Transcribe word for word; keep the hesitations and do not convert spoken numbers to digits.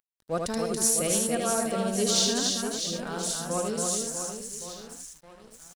What are you saying about the militia? He asked Boris.